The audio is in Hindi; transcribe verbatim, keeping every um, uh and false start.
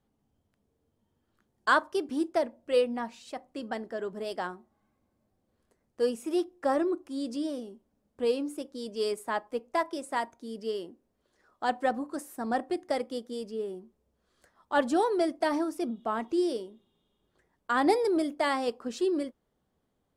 आपके भीतर प्रेरणा शक्ति बनकर उभरेगा। तो इसलिए कर्म कीजिए, प्रेम से कीजिए, सात्विकता के साथ कीजिए और प्रभु को समर्पित करके कीजिए। और जो मिलता है उसे बांटिए। आनंद मिलता है, खुशी मिल